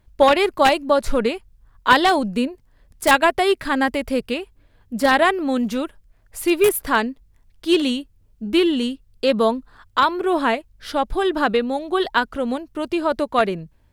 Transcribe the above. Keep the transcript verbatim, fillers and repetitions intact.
পরের কয়েক বছরে, আলাউদ্দিন চাগাতাই খানাতে থেকে জারান মঞ্জুর, সিভিস্তান, কিলি, দিল্লি এবং আমরোহায় সফলভাবে মঙ্গোল আক্রমণ প্রতিহত করেন।